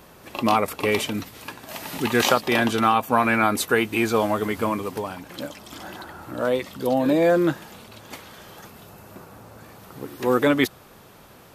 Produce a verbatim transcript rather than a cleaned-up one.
modification. We just shut the engine off, running on straight diesel, and we're going to be going to the blend. Yep. All right, going in. We're going to be